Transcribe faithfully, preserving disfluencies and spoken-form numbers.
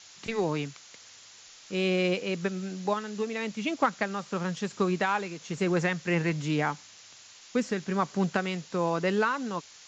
Di voi. E, e buon duemilaventicinque anche al nostro Francesco Vitale che ci segue sempre in regia. Questo è il primo appuntamento dell'anno.